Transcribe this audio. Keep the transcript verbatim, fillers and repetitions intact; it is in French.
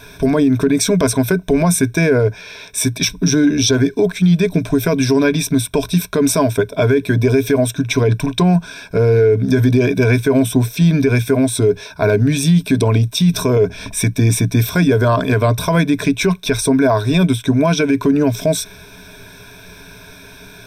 Pour moi, il y a une connexion parce qu'en fait, pour moi, c'était, euh, c'était, je, j'avais aucune idée qu'on pouvait faire du journalisme sportif comme ça, en fait, avec des références culturelles tout le temps. Euh, il y avait des, des références aux films, des références à la musique, dans les titres. C'était, c'était frais. Il y avait un, il y avait un travail d'écriture qui ressemblait à rien de ce que moi j'avais connu en France.